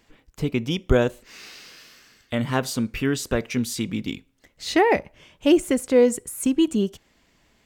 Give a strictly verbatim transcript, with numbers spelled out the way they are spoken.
take a deep breath, and have some pure spectrum C B D. Sure. Hey, sisters, C B D